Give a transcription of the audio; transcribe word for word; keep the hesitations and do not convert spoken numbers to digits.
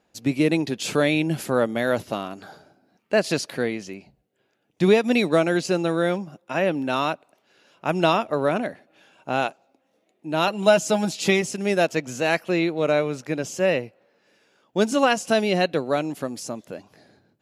is beginning to train for a marathon. That's just crazy. Do we have many runners in the room? I am not. I'm not a runner. Uh, not unless someone's chasing me. That's exactly what I was going to say. When's the last time you had to run from something?